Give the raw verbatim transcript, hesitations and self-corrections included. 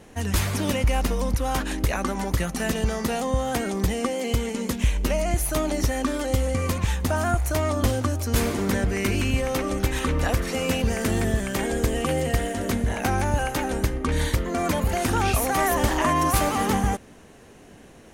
Tous les gars pour toi, car dans mon cœur t'es le number one. Hey, laissons les jaloux, partons loin de tout. On a béio, la playman. Ah, nous on a fait comme ça.